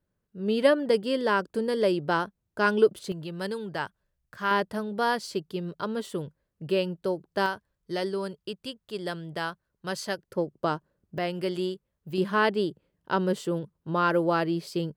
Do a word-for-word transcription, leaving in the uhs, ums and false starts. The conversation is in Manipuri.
ꯃꯤꯔꯝꯗꯒꯤ ꯂꯥꯛꯇꯨꯅ ꯂꯩꯕ ꯀꯥꯡꯂꯨꯞꯁꯤꯡꯒꯤ ꯃꯅꯨꯡꯗ ꯈꯥ ꯊꯪꯕ ꯁꯤꯛꯀꯤꯝ ꯑꯃꯁꯨꯡ ꯒꯦꯡꯇꯣꯛꯇ ꯂꯂꯣꯟ ꯏꯇꯤꯛꯀꯤ ꯂꯝꯗ ꯃꯁꯛ ꯊꯣꯛꯄ ꯕꯦꯡꯒꯂꯤ, ꯕꯤꯍꯥꯔꯤ ꯑꯃꯁꯨꯡ ꯃꯥꯔꯋꯥꯔꯤꯁꯤꯡ